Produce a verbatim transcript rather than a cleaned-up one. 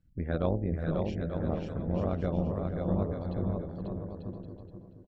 We had all the information from Moraga, Moraga, Moraga,